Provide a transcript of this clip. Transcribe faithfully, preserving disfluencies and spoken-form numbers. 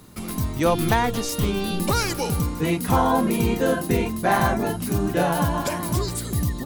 Your Majesty, Bible. They call me the Big Barracuda.